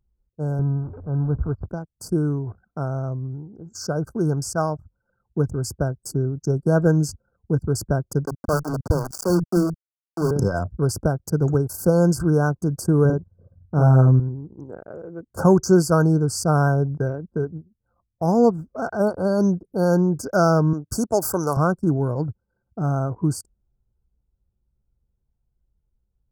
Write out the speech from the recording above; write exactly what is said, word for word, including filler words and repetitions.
And and with respect to um, Shifley himself, with respect to Jake Evans, with respect to the Department of Safety, with yeah. respect to the way fans reacted to it, um, the coaches on either side, the, the all of uh, and and um, people from the hockey world uh, who